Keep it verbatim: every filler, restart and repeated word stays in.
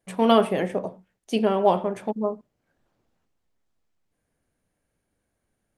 冲浪选手，经常网上冲浪。